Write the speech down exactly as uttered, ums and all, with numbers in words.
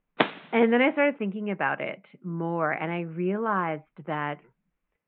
And then I started thinking about it more, and I realized that